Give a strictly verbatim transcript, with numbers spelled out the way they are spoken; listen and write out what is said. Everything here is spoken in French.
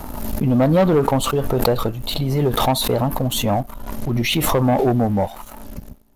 Une manière de le construire peut être d'utiliser le transfert inconscient ou du chiffrement homomorphe.